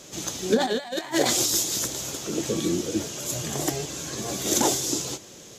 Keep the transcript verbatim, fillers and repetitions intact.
Lah lah lah lah.